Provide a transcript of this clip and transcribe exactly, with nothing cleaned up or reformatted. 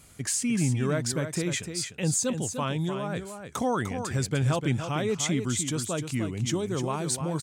exceeding, exceeding your, expectations, your expectations, and simplifying, and simplifying your life. Your life. Corient, Corient has been helping high achievers just like you enjoy their lives more